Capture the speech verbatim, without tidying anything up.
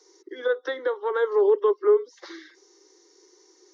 Il atteint dans von einfach runterflumpst.